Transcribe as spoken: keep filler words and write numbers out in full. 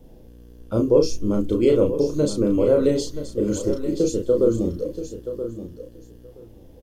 Ambos mantuvieron pugnas memorables en los circuitos de todo el mundo.